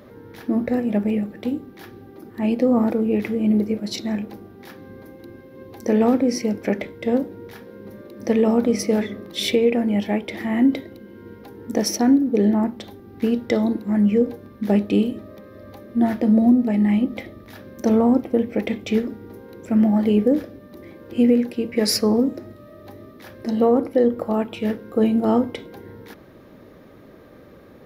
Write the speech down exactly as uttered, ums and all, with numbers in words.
నూట ఇరవై ఒకటి ఐదు ఆరు ఏడు ఎనిమిది వచనాలు. The Lord is your protector. The Lord is your shade on your right hand. The sun will not beat down on you by day, nor the moon by night. The Lord will protect you from all evil. He will keep your soul. The Lord will guard your going out